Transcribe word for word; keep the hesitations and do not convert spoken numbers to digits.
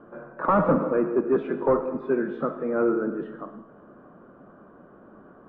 contemplate the district court considered something other than just common.